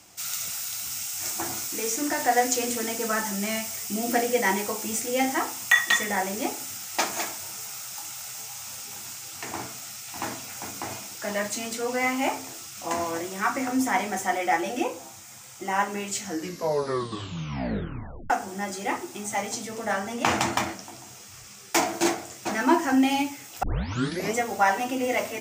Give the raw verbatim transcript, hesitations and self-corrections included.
लहसुन का colour change होने के बाद हमने मूंगफली के दाने को पीस लिया था, इसे डालेंगे। कलर चेंज हो गया है और यहाँ पे हम सारे मसाले डालेंगे। लाल मिर्च, हल्दी पाउडर, भुना जीरा, इन सारी चीज़ों को डाल देंगे। नमक हमने जब उबालने के लिए रखे